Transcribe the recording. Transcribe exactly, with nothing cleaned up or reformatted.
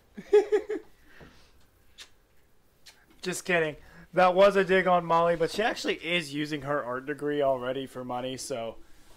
Just kidding. That was a dig on Molly, but she actually is using her art degree already for money, so